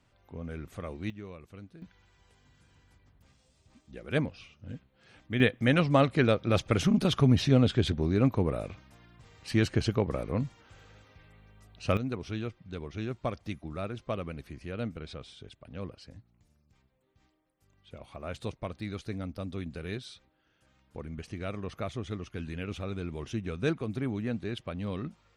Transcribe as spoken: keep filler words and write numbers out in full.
con el fraudillo al frente. Ya veremos, ¿eh? Mire, menos mal que la, las presuntas comisiones que se pudieron cobrar, si es que se cobraron, salen de bolsillos, de bolsillos particulares para beneficiar a empresas españolas, ¿eh? O sea, ojalá estos partidos tengan tanto interés por investigar los casos en los que el dinero sale del bolsillo del contribuyente español